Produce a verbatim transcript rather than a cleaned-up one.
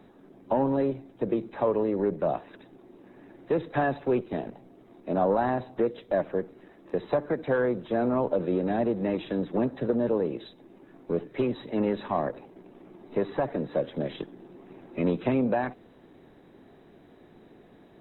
only to be totally rebuffed. This past weekend, in a last-ditch effort, the Secretary General of the United Nations went to the Middle East with peace in his heart, his second such mission, and he came back